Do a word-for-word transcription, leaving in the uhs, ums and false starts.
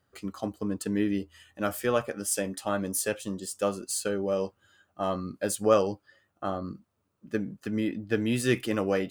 can complement a movie. And I feel like at the same time, Inception just does it so well um, as well. Um, the the mu- the music in a way